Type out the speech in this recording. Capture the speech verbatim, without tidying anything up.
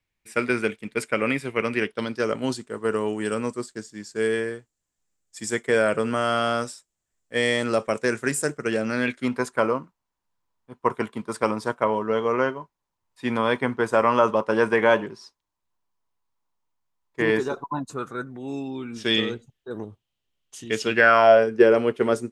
Sal desde el quinto escalón y se fueron directamente a la música, pero hubieron otros que sí se, sí se quedaron más en la parte del freestyle, pero ya no en el quinto escalón, eh, porque el quinto escalón se acabó luego, luego, sino de que empezaron las batallas de gallos, Sí, que que es, ya comenzó el Red Bull, todo sí, ese tema. Sí, eso sí. ya, ya era mucho más